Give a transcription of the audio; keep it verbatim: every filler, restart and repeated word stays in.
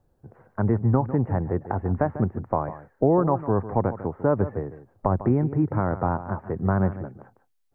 and is not intended as investment advice or an offer of products or services by B N P Paribas Asset Management.